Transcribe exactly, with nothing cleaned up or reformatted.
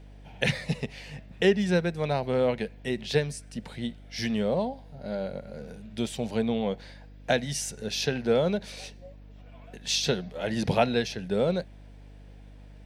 Elizabeth von Harburg et James Tiptree junior, euh, de son vrai nom Alice Sheldon, Alice Bradley Sheldon.